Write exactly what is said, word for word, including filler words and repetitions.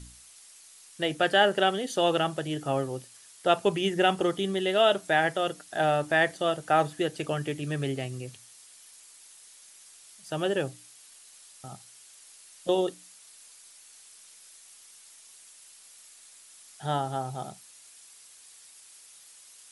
नहीं, पचास ग्राम नहीं, सौ ग्राम पनीर खाओ रोज़, तो आपको बीस ग्राम प्रोटीन मिलेगा और फैट और फैट्स और कार्ब्स भी अच्छी क्वांटिटी में मिल जाएंगे। समझ रहे हो? हाँ। तो हाँ हाँ हाँ